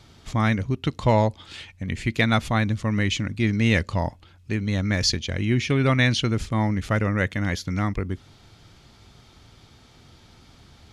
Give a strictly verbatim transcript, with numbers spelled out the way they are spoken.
find who to call, and if you cannot find information, give me a call. Leave me a message. I usually don't answer the phone if I don't recognize the number.